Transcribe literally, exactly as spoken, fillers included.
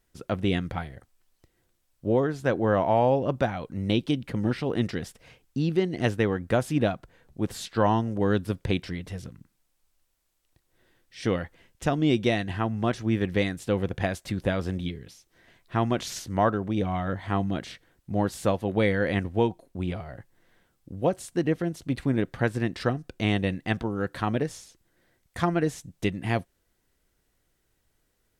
of the empire. Wars that were all about naked commercial interest, even as they were gussied up with strong words of patriotism. Sure, tell me again how much we've advanced over the past two thousand years. How much smarter we are, how much more self-aware and woke we are. What's the difference between a President Trump and an Emperor Commodus? Commodus didn't have